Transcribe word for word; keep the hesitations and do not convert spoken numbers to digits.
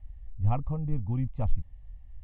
ঝাড়খণ্ডের গরিব চাষি